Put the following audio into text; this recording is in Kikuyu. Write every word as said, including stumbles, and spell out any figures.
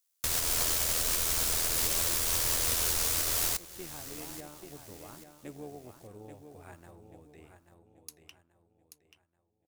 Kĩharĩrĩria gũthũa nĩguo gũgũkorwo kũhana ũmũthĩ.